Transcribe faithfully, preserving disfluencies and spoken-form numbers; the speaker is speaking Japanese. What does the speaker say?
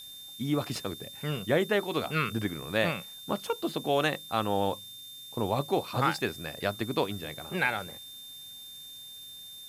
言い訳じゃなくて、うん、やりたいことが出てくるので、うん、まあ、ちょっとそこをね、あのこの枠を外してですね、はい、やっていくといいんじゃないかな。なるほどね。